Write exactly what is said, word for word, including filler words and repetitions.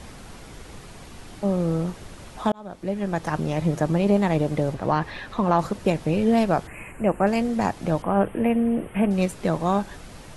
เออพอเราแบบเล่นเป็นประจำเนี้ยถึงจะไม่ได้เล่นอะไรเดิมๆแต่ว่าของเราคือเปลี่ยนไปเรื่อยๆแบบเดี๋ยวก็เล่นแบดเดี๋ยวก็เล่นเทนนิสเดี๋ยวก็